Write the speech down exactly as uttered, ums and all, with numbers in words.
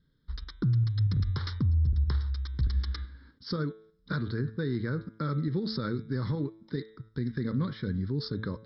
So that'll do. There you go. Um, you've also, the whole th big thing I've not shown you, you've also got